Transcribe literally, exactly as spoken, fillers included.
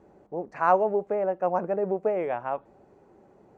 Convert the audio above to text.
เช้าก็บุฟเฟ่ต์แล้วกลางวันก็ได้บุฟเฟ่ต์อีกอะครับ